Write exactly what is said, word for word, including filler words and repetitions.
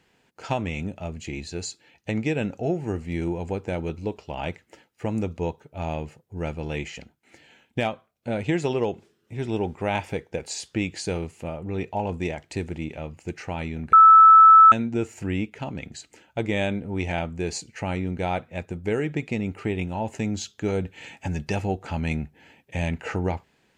coming of Jesus and get an overview of what that would look like from the book of Revelation. Now, uh, here's a little here's a little graphic that speaks of uh, really all of the activity of the triune God and the three comings. Again, we have this triune God at the very beginning creating all things good, and the devil coming and corrupt